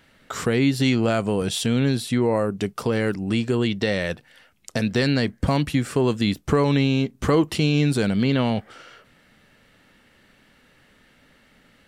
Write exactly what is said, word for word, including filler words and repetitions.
crazy level as soon as you are declared legally dead. And then they pump you full of these prone- proteins and amino